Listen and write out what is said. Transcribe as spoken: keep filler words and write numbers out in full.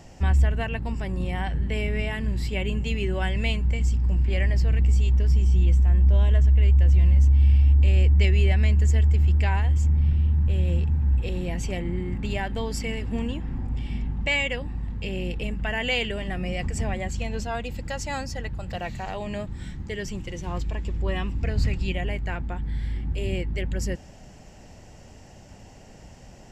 Más tardar la compañía debe anunciar individualmente si cumplieron esos requisitos y si están todas las acreditaciones eh, debidamente certificadas eh, eh, hacia el día doce de junio, pero eh, en paralelo, en la medida que se vaya haciendo esa verificación, se le contará a cada uno de los interesados para que puedan proseguir a la etapa eh, del proceso.